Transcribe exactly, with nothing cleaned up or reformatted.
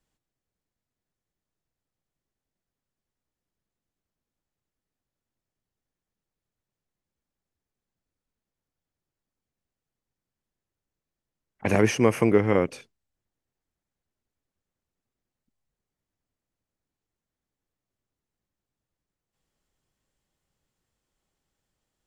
Ah, da habe ich schon mal von gehört.